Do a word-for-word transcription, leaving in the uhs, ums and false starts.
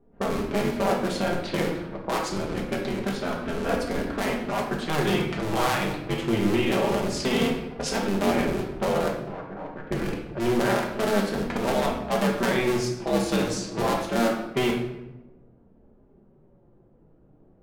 from eighty-five percent to approximately fifteen percent, and that's going to create an opportunity combined between real and C, a seven billion dollars market opportunity. A new market for us in canola, other grains, pulses, lobster, beef,